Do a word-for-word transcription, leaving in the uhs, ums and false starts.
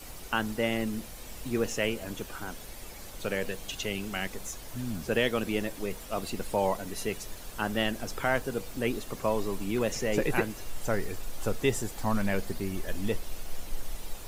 and then U S A and Japan. So they're the cha-ching markets. Mm. So they're going to be in it with obviously the four and the six. And then as part of the latest proposal, the U S A so and... It, sorry, so this is turning out to be a little...